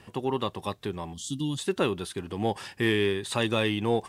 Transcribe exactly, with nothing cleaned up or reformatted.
ところだとかっていうのはもう出動してたようですけれども、えー、災害の